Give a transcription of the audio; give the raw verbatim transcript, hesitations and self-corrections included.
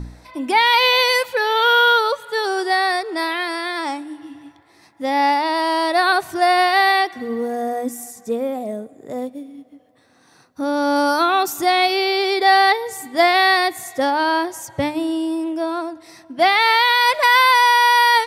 gave proof through the night that our flag was still there. Oh, say does that star-spangled banner